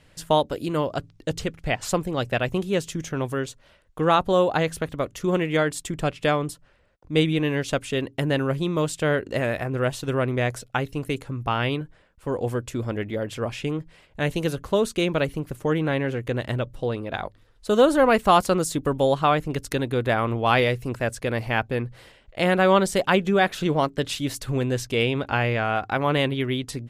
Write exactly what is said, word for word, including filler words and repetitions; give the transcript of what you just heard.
his fault, but, you know, a, a tipped pass, something like that. I think he has two turnovers. Garoppolo, I expect about two hundred yards, two touchdowns, maybe an interception. And then Raheem Mostert and the rest of the running backs, I think they combine for over two hundred yards rushing. And I think it's a close game, but I think the 49ers are going to end up pulling it out. So those are my thoughts on the Super Bowl, how I think it's going to go down, why I think that's going to happen. And I want to say I do actually want the Chiefs to win this game. I uh, I want Andy Reid to